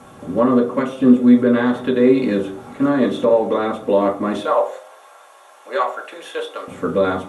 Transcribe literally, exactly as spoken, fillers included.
One of the questions we've been asked today is, can I install glass block myself? We offer two systems for glass